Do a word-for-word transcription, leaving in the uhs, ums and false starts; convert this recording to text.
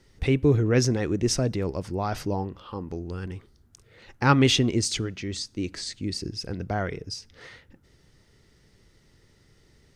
people who resonate with this ideal of lifelong humble learning. Our mission is to reduce the excuses and the barriers.